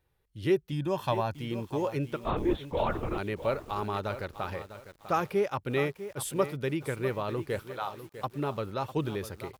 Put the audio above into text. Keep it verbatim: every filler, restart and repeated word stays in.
یہ تینوں خواتین کو انتخابی اسکواڈ بنانے پر آمادہ کرتا ہے تاکہ اپنے عصمت دری کرنے والوں کے خلاف اپنا بدلہ خود لے سکے۔